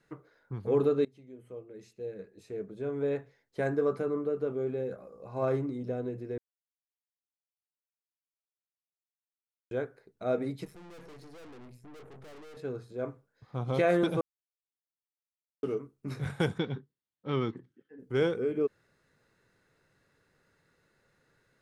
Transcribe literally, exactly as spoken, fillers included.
Hı hı. Orada da iki gün sonra işte şey yapacağım ve kendi vatanımda da böyle hain ilan edilebilecek. Abi ikisini de seçeceğim ben. İkisini de kurtarmaya çalışacağım. Hı hı. Hikayenin sonurum. Evet. Ve Öyle